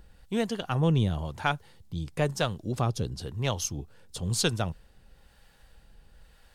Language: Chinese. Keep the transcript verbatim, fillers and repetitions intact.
因为这个 ammonia 哦，它你肝脏无法转成尿素从肾脏